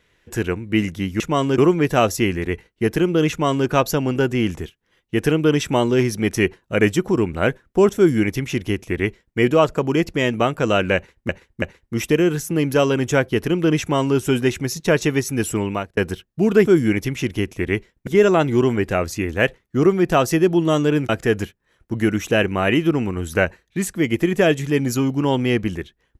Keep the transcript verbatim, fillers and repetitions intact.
Yatırım, bilgi, danışmanlık, yorum ve tavsiyeleri yatırım danışmanlığı kapsamında değildir. Yatırım danışmanlığı hizmeti, aracı kurumlar, portföy yönetim şirketleri, mevduat kabul etmeyen bankalarla müşteri arasında imzalanacak yatırım danışmanlığı sözleşmesi çerçevesinde sunulmaktadır. Burada portföy yönetim şirketleri, yer alan yorum ve tavsiyeler, yorum ve tavsiyede bulunanların aktadır. Bu görüşler mali durumunuzda risk ve getiri tercihlerinize uygun olmayabilir.